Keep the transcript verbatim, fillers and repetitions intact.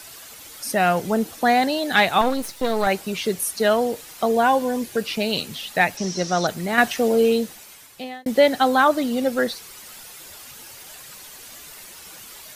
So when planning, I always feel like you should still allow room for change that can develop naturally, and then allow the universe